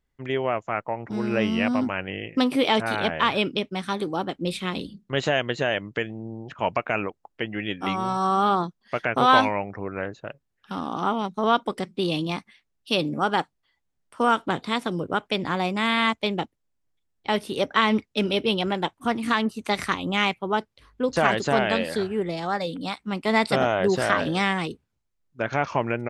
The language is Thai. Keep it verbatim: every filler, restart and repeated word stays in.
เรียกว่าฝากกองอืทุนอะไรอย่างเงี้ยประมาณมนี้มันคือ ใช่ แอล ที เอฟ อาร์ เอ็ม เอฟ ไหมคะหรือว่าแบบไม่ใช่ไม่ใช่ไม่ใช่มันเป็นของประกันเป็นยูนิตอ๋อลิงก์ประกันเพราะว่าคุ้มครองลงทุนแล้วใช่อ๋อเพราะว่าปกติอย่างเงี้ยเห็นว่าแบบพวกแบบถ้าสมมุติว่าเป็นอะไรนะเป็นแบบ แอล ที เอฟ อาร์ เอ็ม เอฟ อฟอาร์เอ็มเอฟอย่างเงี้ยมันแบบค่อนข้างที่จะขายง่ายเพราะว่าลูกใช่ค้าทุกคใช่นต้องซื้ออยู่แล้วอะไรอย่างเงี้ยมันก็น่าจะใช่แบบดูใช่ขายง่าย แต่ค่าคอมนั้น